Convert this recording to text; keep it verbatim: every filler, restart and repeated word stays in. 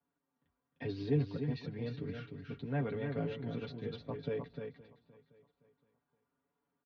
Es zinu, ka esi vientuļš, bet tu nevari vienkārši uzrasties pateikt.